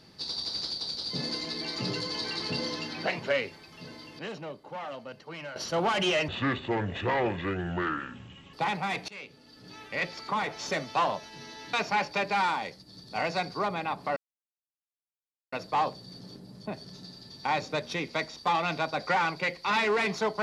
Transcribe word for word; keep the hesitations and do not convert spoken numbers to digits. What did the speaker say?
Peng Fei, there's no quarrel between us, so why do you insist on challenging me? Dan Hai Chi, it's quite simple. This has to die. There isn't room enough for us both. As the chief exponent of the ground kick, I reign supreme.